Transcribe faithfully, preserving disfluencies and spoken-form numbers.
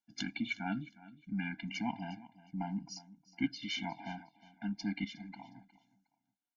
the Turkish Van, American Shorthair, Manx, British Shorthair, and Turkish Angora.